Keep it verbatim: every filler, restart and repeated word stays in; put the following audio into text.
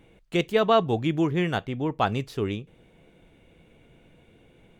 কেতিয়াবা বগী বুঢ়ীৰ নাতিবোৰ পানীত চৰি